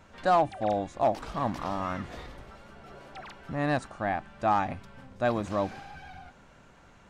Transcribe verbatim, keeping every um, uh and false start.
Delphos. Oh, come on. Man, that's crap. Die. Die with rope.